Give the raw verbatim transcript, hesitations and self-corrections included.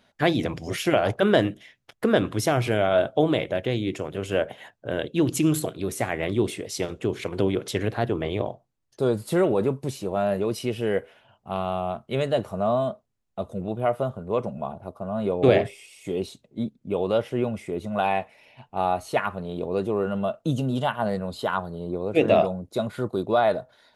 它已经不是了，根本根本不像是欧美的这一种，就是呃又惊悚又吓人又血腥，就什么都有。其实它就没有。对，其实我就不喜欢，尤其是啊、因为那可能呃恐怖片儿分很多种嘛，它可能有对血腥，一有的是用血腥来啊、吓唬你，有的就是那么一惊一乍的那种吓�对你，有的是那的，种僵尸鬼怪的。